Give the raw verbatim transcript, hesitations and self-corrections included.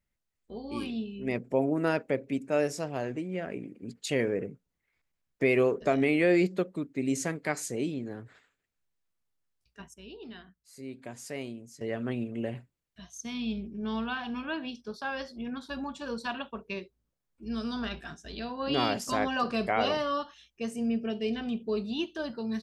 y Uy, me pongo una pepita de esas al día y, y chévere. Pero también yo he visto que utilizan caseína. caseína. Sí, casein se llama en inglés. Casein, no lo, no lo he visto, ¿sabes? Yo no soy mucho de usarlos porque no, no me alcanza. Yo No, voy como lo exacto, que claro. puedo, que si mi proteína, mi pollito y con